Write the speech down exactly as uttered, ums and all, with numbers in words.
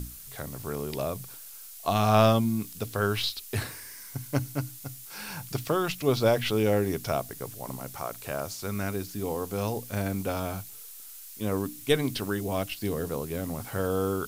kind of really love. Um, the first, the first was actually already a topic of one of my podcasts, and that is the Orville. And, uh, you know, getting to rewatch the Orville again with her